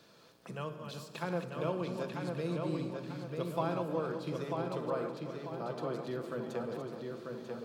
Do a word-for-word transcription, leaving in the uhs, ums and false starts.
You know, just kind of knowing that these may be the final words he's able to write uh, to his dear friend Timothy.